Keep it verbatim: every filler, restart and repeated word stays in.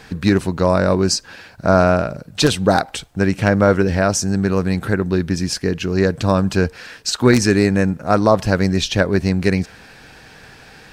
Beautiful guy. I was uh, just rapt that he came over to the house in the middle of an incredibly busy schedule. He had time to squeeze it in, and I loved having this chat with him, getting